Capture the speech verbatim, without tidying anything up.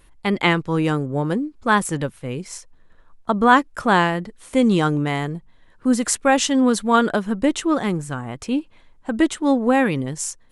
an ample young woman, placid of face, a black-clad, thin young man, whose expression was one of habitual anxiety, habitual wariness,